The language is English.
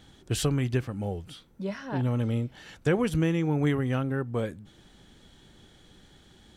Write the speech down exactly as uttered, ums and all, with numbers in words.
there's so many different molds. Yeah. You know what I mean? There was many when we were younger, but